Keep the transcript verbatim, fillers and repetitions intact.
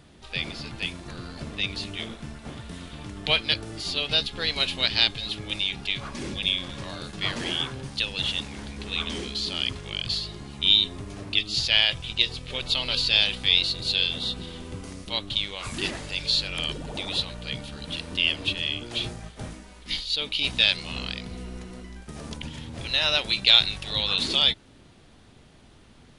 things that they, or things to do. But, no, so that's pretty much what happens when you do, when you are very diligent in completing those side quests. He gets sad, he gets, puts on a sad face and says, fuck you, I'm getting things set up, do something for a damn change. So keep that in mind. But now that we've gotten through all those side